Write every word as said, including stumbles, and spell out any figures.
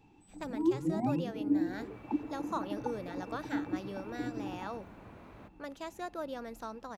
แต่มันแค่เสื้อตัวเดียวเองนะแล้วของอย่างอื่นนะเราก็หามาเยอะมากแล้วมันแค่เสื้อตัวเดียวมันซ้อมต่อ